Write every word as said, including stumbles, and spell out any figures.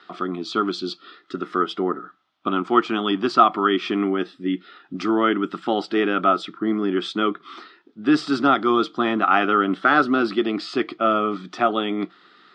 offering his services to the First Order. But unfortunately, this operation with the droid with the false data about Supreme Leader Snoke, this does not go as planned either, and Phasma is getting sick of telling